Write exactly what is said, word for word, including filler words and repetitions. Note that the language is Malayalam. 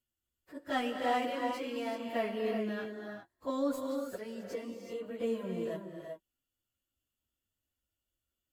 കൈകാര്യം ചെയ്യാൻ കഴിയുന്ന കോസ്റ്റ് റീജിയൻ ഇവിടെയുണ്ട്.